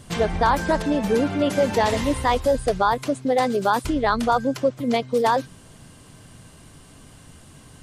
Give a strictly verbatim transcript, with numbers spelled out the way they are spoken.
रफ्तार ट्रक में दूध लेकर जा रहे साइकिल सवार कुसमरा निवासी रामबाबू पुत्र में कुलाल